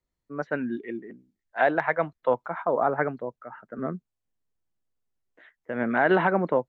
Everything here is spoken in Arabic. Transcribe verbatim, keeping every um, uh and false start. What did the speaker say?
مثلا ال... ال... ال- اقل حاجه متوقعها واعلى حاجه متوقعها. تمام. تمام. اقل حاجه